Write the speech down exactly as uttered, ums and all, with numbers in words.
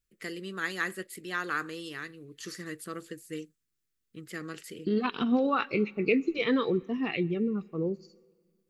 اتكلمي معاه، عايزة تسيبيه على العمية يعني وتشوفي هيتصرف ازاي. انتي عملتي ايه؟ لا، هو الحاجات دي انا قلتها ايامها خلاص.